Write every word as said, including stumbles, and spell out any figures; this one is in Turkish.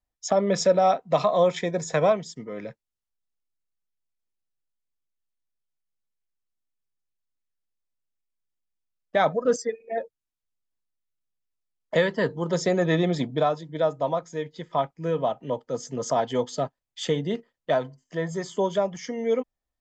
Sen mesela daha ağır şeyleri sever misin böyle? Ya burada seninle evet evet burada seninle dediğimiz gibi birazcık biraz damak zevki farklılığı var noktasında sadece, yoksa şey değil. Yani lezzetsiz olacağını düşünmüyorum.